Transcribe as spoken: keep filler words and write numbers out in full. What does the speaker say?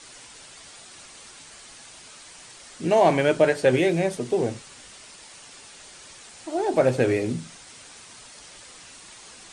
No, a mí me parece bien eso, tú ves. A mí me parece bien.